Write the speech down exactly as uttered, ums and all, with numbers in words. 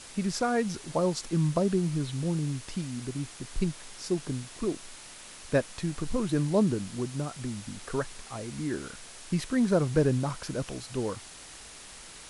He decides, whilst imbibing his morning tea beneath the pink silken quilt, that to propose in London would not be the correct idea. He springs out of bed and knocks at Ethel's door.